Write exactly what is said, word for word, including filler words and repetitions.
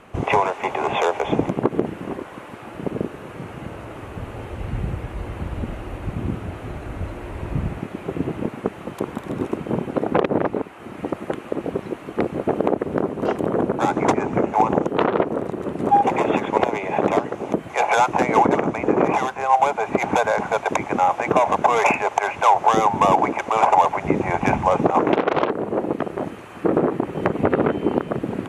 two hundred feet to the surface. Roger, you got six one. You got six one heavy, yes, sir. Yes, sir, I'm taking over the maintenance issue we're dealing with. I see FedEx got the beacon off. They call for push. If there's no room, uh, we can move somewhere if we need to. Just let us know.